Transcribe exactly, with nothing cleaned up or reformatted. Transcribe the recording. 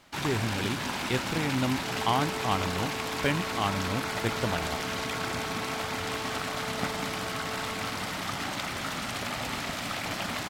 ദേഹങ്ങളിൽ എത്രയെണ്ണം ആൺ ആണെന്നോ പെൺ ആണെന്നോ വ്യക്തമല്ല.